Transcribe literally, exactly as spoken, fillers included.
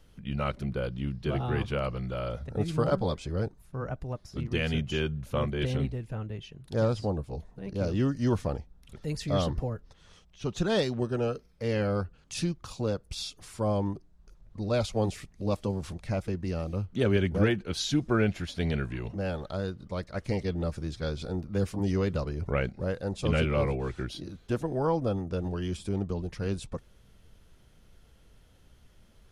You knocked him dead. You did wow. a great job. And uh, it's for more? epilepsy, right? For epilepsy. The Danny Did Foundation. Danny Did Foundation. Yeah, that's wonderful. Thank yeah, you. you you were funny. Thanks for your um, support. So today we're going to air two clips from the last ones left over from Cafe Bionda. Yeah, we had a great, right? a super interesting interview. Man, I like I can't get enough of these guys, and they're from the U A W, right? Right, and so United Auto Workers. Different world than than we're used to in the building trades, but.